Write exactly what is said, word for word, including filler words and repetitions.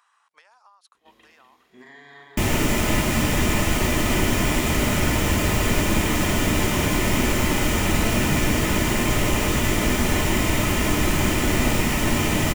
May I ask what they are?